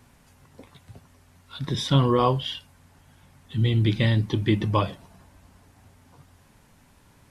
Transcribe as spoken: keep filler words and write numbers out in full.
As the sun rose, the men began to bid the boy.